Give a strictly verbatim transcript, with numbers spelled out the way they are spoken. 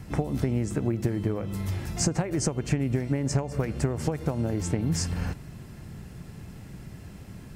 important thing is that we do do it. So take this opportunity during Men's Health Week to reflect on these things.